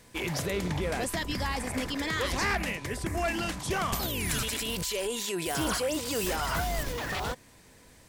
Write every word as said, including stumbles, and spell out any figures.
It's David Guetta. What's up, you guys? It's Nicki Minaj. What's happening? It's your boy Lil Jon. D J Yuya. D J Yuya.